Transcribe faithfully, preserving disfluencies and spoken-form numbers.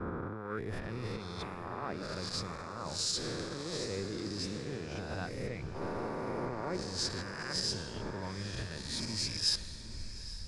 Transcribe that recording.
That thing belonging to that species.